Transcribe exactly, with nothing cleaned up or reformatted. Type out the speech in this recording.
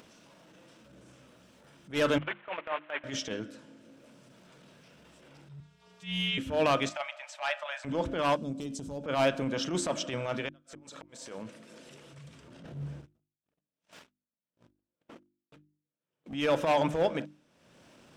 Wer den Rückkommentar zeigt, gestellt. Die Vorlage ist damit in zweiter Lesung durchberaten und geht zur Vorbereitung der Schlussabstimmung an die Redaktionskommission. Wir fahren fort mit